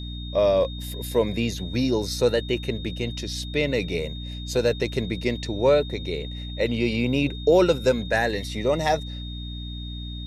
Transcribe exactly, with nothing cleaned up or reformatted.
uh, f- from these wheels so that they can begin to spin again, so that they can begin to work again. And you, you need all of them balanced. You don't have